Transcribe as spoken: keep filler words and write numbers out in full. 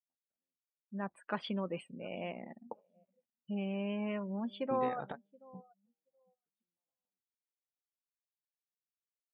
懐かしのですね。へえ、面で、白い。あた